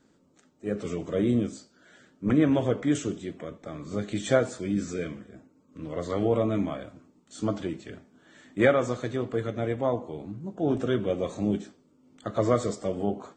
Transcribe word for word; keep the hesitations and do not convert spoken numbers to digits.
Я теж українець. Мені много пишуть, типа, там, захищати свої землі. Ну, розговору немає. Смотрите. Я раз захотел поехать на рыбалку, ну, полить рыбы, отдохнуть. Оказался ставок